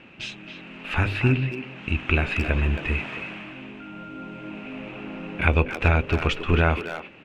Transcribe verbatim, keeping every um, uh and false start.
fácil y plácidamente. Adopta tu postura